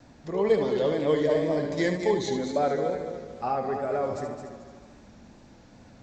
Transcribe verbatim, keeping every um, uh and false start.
Problema, ya ven, hoy hay mal tiempo y sin embargo ha recalado